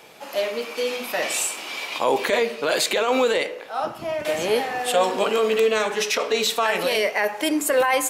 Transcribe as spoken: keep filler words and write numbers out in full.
Everything first. Okay, let's get on with it. Okay, let's okay. go. So what do you want me to do now? Just chop these finely? Okay, uh, thin slice